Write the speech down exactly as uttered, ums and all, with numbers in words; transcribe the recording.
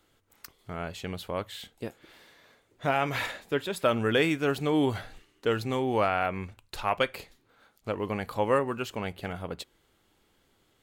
Uh, Seamus Fox. Yeah. Um, they're just unreally. There's no, there's no um topic that we're going to cover. We're just going to kind of have a. Ch-